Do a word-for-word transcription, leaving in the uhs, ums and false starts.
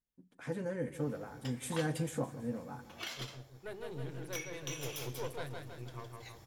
还是能忍受的吧，就是吃起来挺爽的那种吧。那那你就是在跟我不做饭，你平常